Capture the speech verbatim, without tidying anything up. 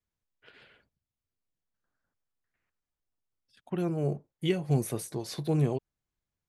これあの、イヤホンさすと外には